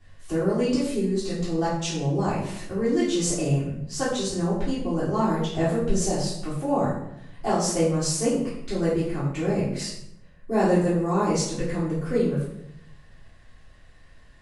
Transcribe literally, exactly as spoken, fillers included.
thoroughly diffused intellectual life, a religious aim, such as no people at large ever possessed before, else they must sink till they become dregs, rather than rise to become the cream of